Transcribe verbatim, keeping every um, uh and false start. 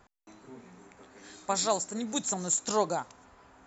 пожалуйста не будь со мной строго